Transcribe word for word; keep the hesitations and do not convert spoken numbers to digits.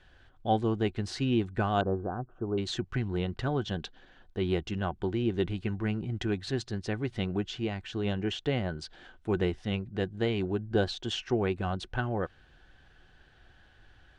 Although they conceive God as actually supremely intelligent, they yet do not believe that he can bring into existence everything which he actually understands, for they think that they would thus destroy God's power.